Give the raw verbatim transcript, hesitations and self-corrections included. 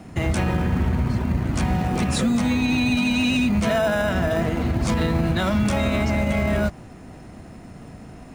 Between us and a million